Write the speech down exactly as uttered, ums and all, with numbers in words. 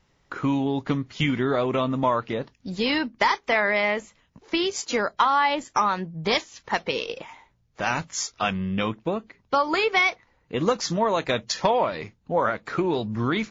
cool computer out on the market? You bet there is. Feast your eyes on this puppy. That's a notebook? Believe it. It looks more like a toy or a cool briefcase.